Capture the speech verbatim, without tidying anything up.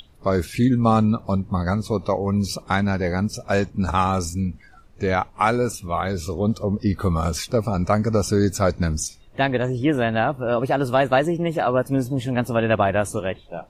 bei Vielmann und mal ganz unter uns einer der ganz alten Hasen, der alles weiß rund um E-Commerce. Stefan, danke, dass du dir die Zeit nimmst. Danke, dass ich hier sein darf. Ob ich alles weiß, weiß ich nicht, aber zumindest bin ich schon ganz so weit dabei, da hast du recht. Ja.